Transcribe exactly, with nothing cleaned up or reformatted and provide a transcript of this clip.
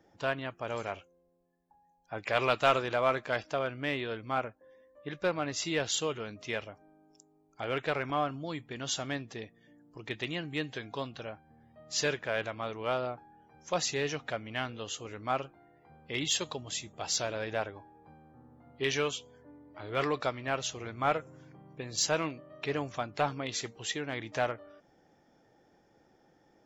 montaña para orar. Al caer la tarde la barca estaba en medio del mar y él permanecía solo en tierra. Al ver que remaban muy penosamente porque tenían viento en contra, cerca de la madrugada, fue hacia ellos caminando sobre el mar e hizo como si pasara de largo. Ellos, al verlo caminar sobre el mar, pensaron que era un fantasma y se pusieron a gritar: